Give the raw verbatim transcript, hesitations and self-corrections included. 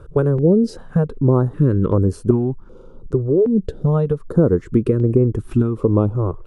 When I once had my hand on his door, the warm tide of courage began again to flow from my heart.